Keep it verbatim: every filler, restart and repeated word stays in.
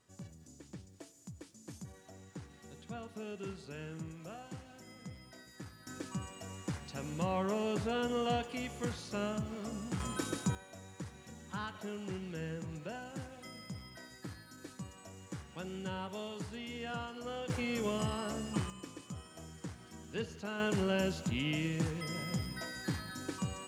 The twelfth of December, tomorrow's unlucky for some. I can remember when I was the unlucky one. This time last year,